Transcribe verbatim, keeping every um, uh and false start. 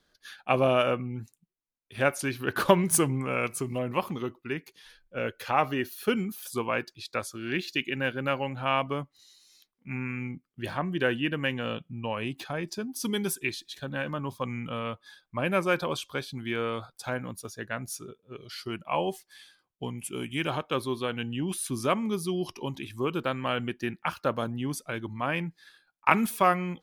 Aber ähm, herzlich willkommen zum, äh, zum neuen Wochenrückblick. Äh, K W fünf, soweit ich das richtig in Erinnerung habe. Mh, wir haben wieder jede Menge Neuigkeiten, zumindest ich. Ich kann ja immer nur von äh, meiner Seite aus sprechen. Wir teilen uns das ja ganz äh, schön auf. Und äh, jeder hat da so seine News zusammengesucht und ich würde dann mal mit den Achterbahn-News allgemein anfangen